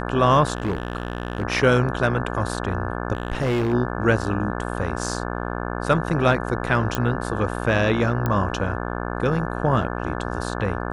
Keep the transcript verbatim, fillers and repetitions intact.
last look had shown Clement Austin the pale, resolute face, something like the countenance of a fair young martyr going quietly to the stake.